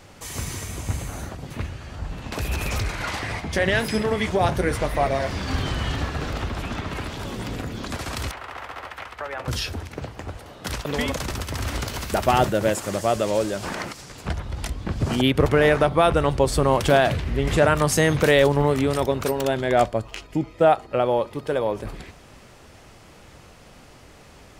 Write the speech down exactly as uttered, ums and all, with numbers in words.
Cioè neanche un uno v quattro riesco a fare, raga. Proviamoci. Da pad, pesca, da pad, voglia. I pro player da pad non possono, cioè vinceranno sempre un uno v uno contro uno da M K tutta la vo tutte le volte.